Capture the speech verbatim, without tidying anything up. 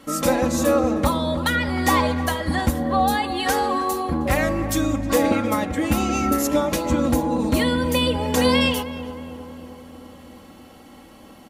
Special. All my life I look for you. And today my dreams come true.